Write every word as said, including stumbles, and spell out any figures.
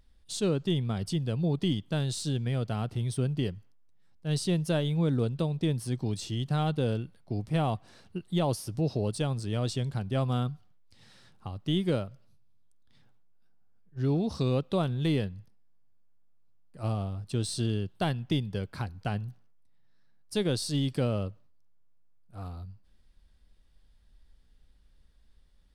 设定买进的目的，但是没有达停损点。但现在因为轮动电子股，其他的股票要死不活，这样子要先砍掉吗？好，第一个，如何锻炼呃，就是淡定的砍单，这个是一个呃